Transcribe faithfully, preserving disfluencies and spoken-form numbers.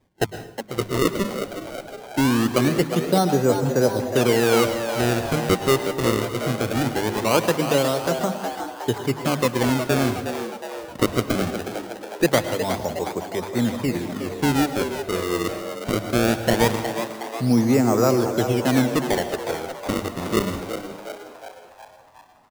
Y también se escucha desde bastante lejos, pero recientemente, desde la otra punta de la casa, se escucha prácticamente... ¿Qué pasa con la compu? Pues que tiene Siri, y Siri pues puede saber muy bien hablarle específicamente para